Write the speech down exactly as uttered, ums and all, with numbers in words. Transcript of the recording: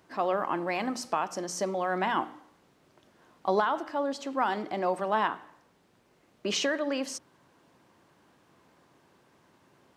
color on random spots in a similar amount. Allow the colors to run and overlap. Be sure to leave